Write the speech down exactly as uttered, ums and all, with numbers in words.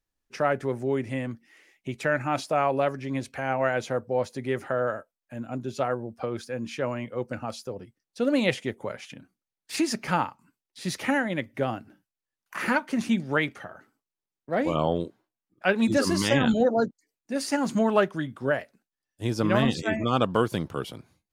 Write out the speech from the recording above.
tried to avoid him. He turned hostile, leveraging his power as her boss to give her an undesirable post and showing open hostility. So let me ask you a question. She's a cop. She's carrying a gun. How can he rape her? Right? Well, I mean, does this sound more like this sounds more like regret? He's a you know man. He's not a birthing person.